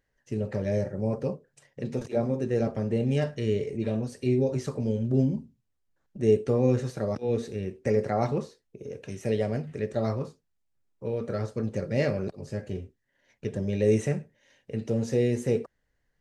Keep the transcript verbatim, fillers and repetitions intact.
sino que había de remoto. Entonces, digamos, desde la pandemia, eh, digamos, hizo, hizo como un boom de todos esos trabajos, eh, teletrabajos, eh, que así se le llaman, teletrabajos, o trabajos por internet, o, o sea, que, que también le dicen. Entonces, eh,